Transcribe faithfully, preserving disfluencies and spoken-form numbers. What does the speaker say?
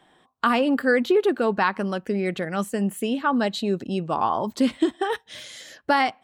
I encourage you to go back and look through your journals and see how much you've evolved. But